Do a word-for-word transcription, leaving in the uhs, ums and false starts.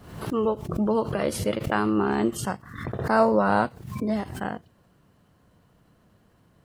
bohok guys dari taman sa kawak ya.